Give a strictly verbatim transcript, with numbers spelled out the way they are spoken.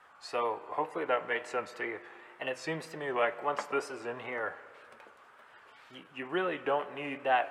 So hopefully that made sense to you. And it seems to me like once this is in here, you, you really don't need that